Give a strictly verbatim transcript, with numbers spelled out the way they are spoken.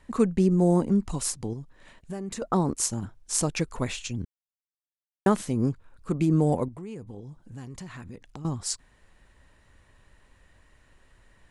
could be more impossible than to answer such a question. Nothing could be more agreeable than to have it asked.